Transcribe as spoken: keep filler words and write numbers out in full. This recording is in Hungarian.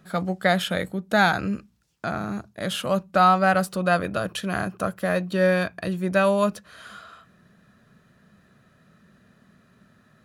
a bukásaik után, és ott a Várasztó Dáviddal csináltak egy, egy videót,